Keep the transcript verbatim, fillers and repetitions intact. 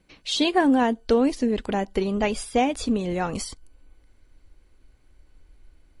chegam a dois vírgula trinta e sete milhões.